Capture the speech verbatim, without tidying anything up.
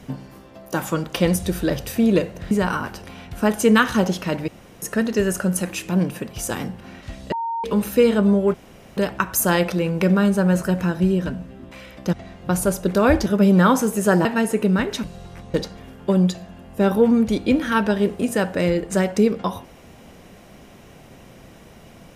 Davon kennst du vielleicht viele dieser Art. Falls dir Nachhaltigkeit wichtig ist, könnte dieses Konzept spannend für dich sein. Es geht um faire Mode, Upcycling, gemeinsames Reparieren. Was das bedeutet, darüber hinaus ist dieser leihweise Gemeinschaft und warum die Inhaberin Isabel seitdem auch